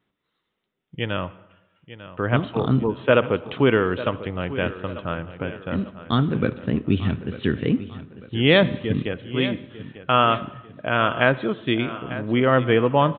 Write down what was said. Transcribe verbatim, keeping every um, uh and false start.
You know, you know. Perhaps well, we'll, we'll set up a Twitter or something like that sometime. But uh, on the website we have the survey. Yes, yes, yes. Please. Uh, uh, as you'll see, we are available on